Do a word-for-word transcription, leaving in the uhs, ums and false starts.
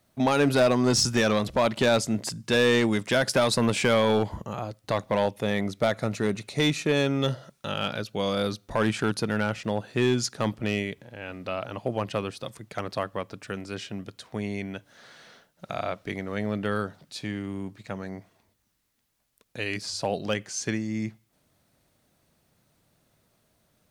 My name's Adam. This is the Advance Podcast, and today we have Jack Stouse on the show uh, to talk about all things backcountry education, uh, as well as Party Shirts International, his company, and uh, and a whole bunch of other stuff. We kind of talk about the transition between uh, being a New Englander to becoming a Salt Lake City